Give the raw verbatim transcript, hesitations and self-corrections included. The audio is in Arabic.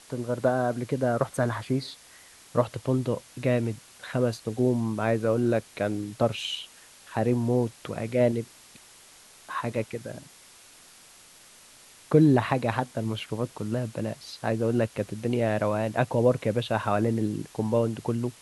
الغردقة قبل كده، رحت سهل حشيش. رحت فندق جامد، خمس نجوم، عايز اقول لك كان طرش، حريم موت واجانب، حاجة كده. كل حاجة حتى المشروبات كلها ببلاش، عايز اقول لك كانت الدنيا روقان. اكوا بارك يا باشا حوالين الكومباوند كله.